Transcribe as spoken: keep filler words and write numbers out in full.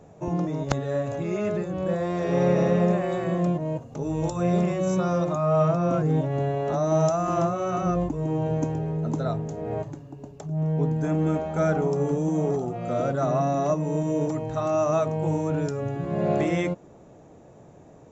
उद्यम करो करावो ठाकुर